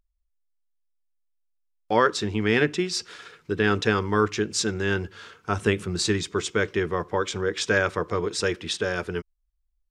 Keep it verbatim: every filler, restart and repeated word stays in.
Arts and Humanities, the downtown merchants, and then I think from the city's perspective, our Parks and Rec staff, our public safety staff, and